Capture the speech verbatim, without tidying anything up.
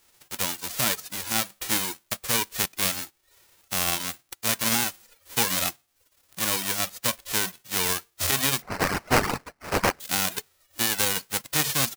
dongle size. You have to approach it in um, like a math formula. You know, you have structured your schedule, add either repetitions